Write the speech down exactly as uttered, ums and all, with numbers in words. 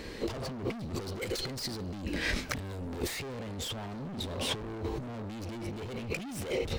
thousand rupees, because the expenses of the um, fare and so on is also, you know, these days they have increased that.